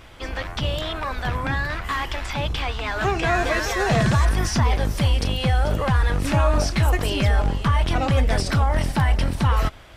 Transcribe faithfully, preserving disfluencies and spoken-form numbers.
In the game on the run, I can take a yellow gun. Life inside the video, running from Scorpio. I can beat the score if I can follow.